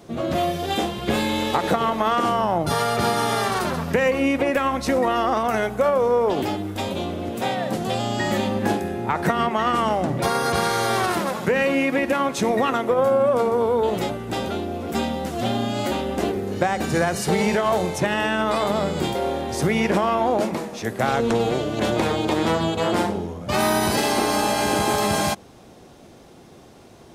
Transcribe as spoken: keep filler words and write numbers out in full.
Oh, come on, baby, don't you wanna go? Oh, come on, baby, don't you wanna go back to that sweet old town, sweet home, Chicago?